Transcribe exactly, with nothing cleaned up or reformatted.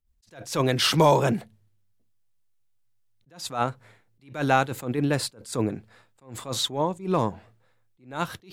Lästerzungen schmoren. Das war die Ballade von den Lästerzungen von François Villon, die Nachdichtung